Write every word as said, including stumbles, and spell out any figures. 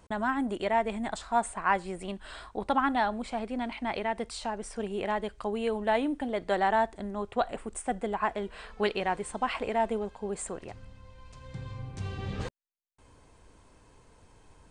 أنا ما عندي إرادة، هن أشخاص عاجزين. وطبعا مشاهدينا نحن إرادة الشعب السوري هي إرادة قوية، ولا يمكن للدولارات أنه توقف وتسد العقل والإرادة. صباح الإرادة والقوة سوريا.